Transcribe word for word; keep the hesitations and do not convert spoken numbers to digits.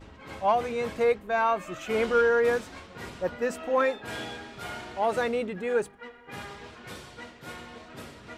all the intake valves, the chamber areas. At this point, all I need to do is